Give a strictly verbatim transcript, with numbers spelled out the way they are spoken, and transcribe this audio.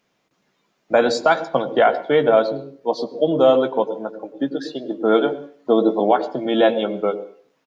Bij de start van het jaar tweeduizend was het onduidelijk wat er met computers ging gebeuren door de verwachte millenniumbug.